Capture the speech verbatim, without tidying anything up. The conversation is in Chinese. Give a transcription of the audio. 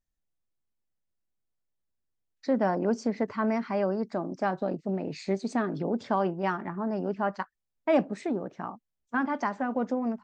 是的，尤其是他们还有一种叫做一个美食，就像油条一样，然后那油条炸，它也不是油条，然后它炸出来过之后呢，